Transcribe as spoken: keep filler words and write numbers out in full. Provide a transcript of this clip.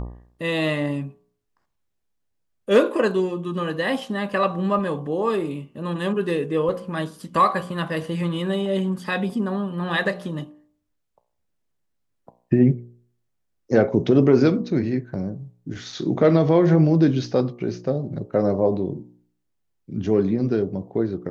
é, âncora do, do Nordeste, né? Aquela Bumba Meu Boi. Eu não lembro de, de outra, mas que toca aqui na festa junina e a gente sabe que não, não é daqui, né? Sim. E a cultura do Brasil é muito rica, né? O carnaval já muda de estado para estado, né? O carnaval do, de Olinda é uma coisa,